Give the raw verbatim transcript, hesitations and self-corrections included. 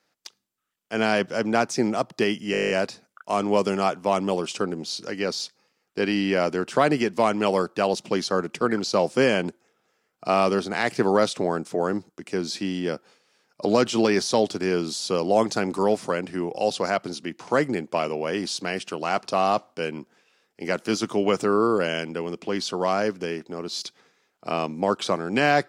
and I've, I've not seen an update yet on whether or not Von Miller's turned him. I guess that he uh, they're trying to get Von Miller, Dallas police are, to turn himself in. Uh, there's an active arrest warrant for him because he uh, allegedly assaulted his uh, longtime girlfriend, who also happens to be pregnant, by the way. He smashed her laptop and, and got physical with her, and uh, when the police arrived, they noticed um, marks on her neck